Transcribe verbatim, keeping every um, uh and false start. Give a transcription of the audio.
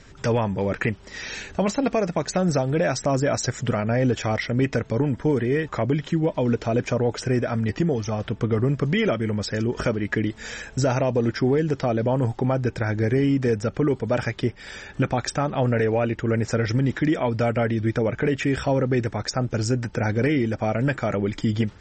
دوام به ورکړي. د افغانستان لپاره د پاکستان ځانګړي استازي آصف دراني له چهارشنبه تر پرون پورې کابل کې و او له طالب چارواکو سره د امنیتي موضوعاتو په ګډون په بیلابېلو مسایلو خبرې کړي. زهرا بلوچ ویل د طالبانو حکومت د ترهګرۍ د ځپلو په برخه کې له پاکستان او نړیوالې ټولنې سره ژمنې کړي او دا ډاډ دوی ته ورکړي چې خاور به د پاکستان پر ضد د ترهګرۍ لپاره نه کارول کیږي.